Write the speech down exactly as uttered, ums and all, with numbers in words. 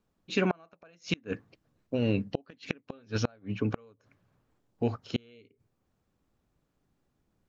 tira uma nota parecida, com pouca discrepância, sabe, de um para outro. Porque